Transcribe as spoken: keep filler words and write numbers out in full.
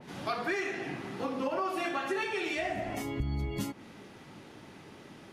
और फिर उन दोनों से बचने के लिए